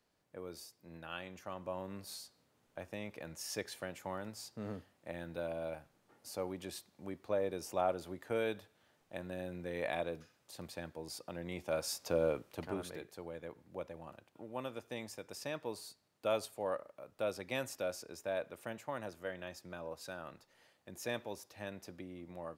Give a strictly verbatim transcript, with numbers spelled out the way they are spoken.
It was nine trombones, I think, and six French horns. Mm-hmm. And uh, so we just, we played as loud as we could, and then they added some samples underneath us to, to boost it to way they, what they wanted. One of the things that the samples does for uh, does against us is that the French horn has a very nice mellow sound, and samples tend to be more